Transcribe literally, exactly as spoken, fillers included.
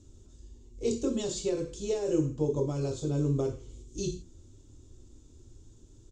Esto me hace arquear un poco más la zona lumbar y